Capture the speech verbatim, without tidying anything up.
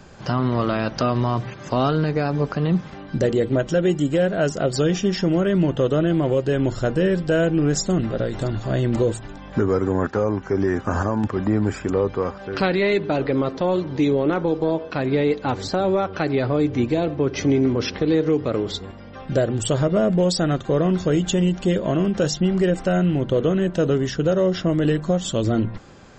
تمام ولایت‌ها ما فعال نگاه بکنیم. در یک مطلب دیگر از افزایش شمار معتادان مواد مخدر در نورستان برایتان خواهیم گفت. د برګمټال کلی هم په دې مشکلات وخت قریه برګمټال، دیوانه بابا، قریه افسا و قریه های دیگر با چنین مشکل روبروست. در مصاحبه با صنعتکاران خواهید شنید که آنان تصمیم گرفتند معتادان تداوی شده را شامل کار سازند.